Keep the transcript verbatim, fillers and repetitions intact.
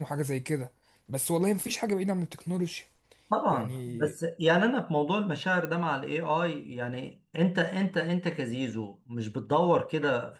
وحاجة زي كده. بس والله مفيش حاجة بعيدة عن التكنولوجيا طبعا. يعني. بس يعني انا في موضوع المشاعر ده مع الاي اي، يعني انت انت انت كزيزو مش بتدور كده